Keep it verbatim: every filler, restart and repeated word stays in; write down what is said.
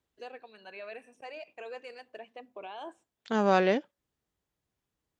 Te recomendaría ver esa serie. Creo que tiene tres temporadas. Ah, vale.